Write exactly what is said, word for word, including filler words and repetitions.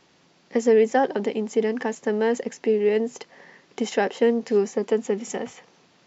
as A result of the incident customers experienced disruption to certain services